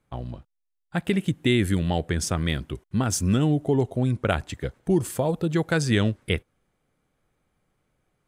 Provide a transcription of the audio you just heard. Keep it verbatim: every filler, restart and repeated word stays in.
alma. Aquele que teve um mau pensamento, mas não o colocou em prática, por falta de ocasião, é